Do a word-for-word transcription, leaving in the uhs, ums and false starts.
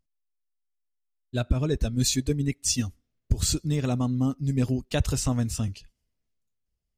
La parole est à Monsieur Dominique Tian, pour soutenir l'amendement numéro quatre cent vingt-cinq.